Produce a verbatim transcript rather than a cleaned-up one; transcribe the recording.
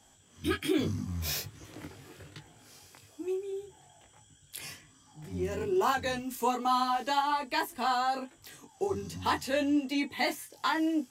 Mimi. Wir lagen vor Madagaskar und hatten die Pest an